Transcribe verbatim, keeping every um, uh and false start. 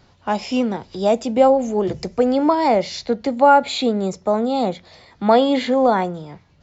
афина я тебя уволю ты понимаешь что ты вообще не исполняешь мои желания